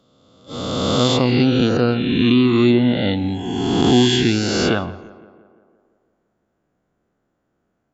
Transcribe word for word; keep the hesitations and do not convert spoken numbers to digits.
新的语言无形象。